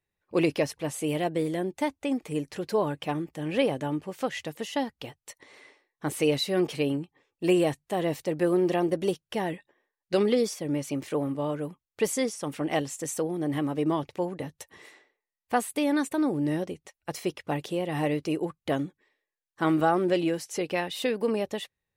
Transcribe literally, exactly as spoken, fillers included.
och lyckas placera bilen tätt in till trottoarkanten redan på första försöket. Han ser sig omkring, letar efter beundrande blickar. De lyser med sin frånvaro, precis som från äldste sonen hemma vid matbordet. Fast det är nästan onödigt att fick parkera här ute i orten. Han vann väl just cirka tjugo meters